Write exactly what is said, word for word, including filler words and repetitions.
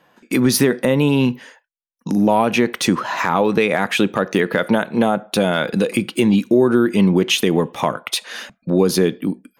Was there any logic to how they actually parked the aircraft? Not not uh, the, in the order in which they were parked. Was it